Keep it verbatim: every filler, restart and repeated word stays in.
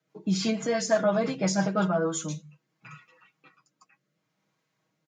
Isiltze ezer hoberik esateko ez baduzu.